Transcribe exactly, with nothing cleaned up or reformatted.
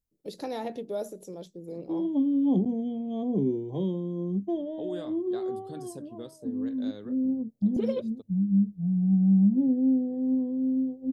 Ich kann ja Happy Birthday zum Beispiel singen auch. Oh ja, ja, du könntest Happy Birthday ra äh, rappen. Tatsächlich.